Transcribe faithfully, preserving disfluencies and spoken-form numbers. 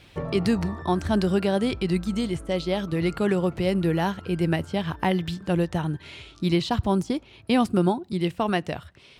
est debout, en train de regarder et de guider les stagiaires de l'école européenne de l'art et des matières à Albi, dans le Tarn. Il est charpentier et en ce moment, il est formateur.